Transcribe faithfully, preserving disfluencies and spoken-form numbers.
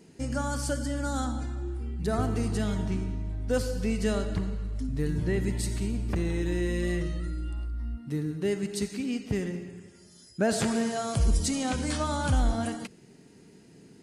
गा सजना जांदी जांदी दसदी जा तू दिल दे विच की तेरे, दिल दे विच की तेरे। मैं सुनिया उच्चियां दीवारां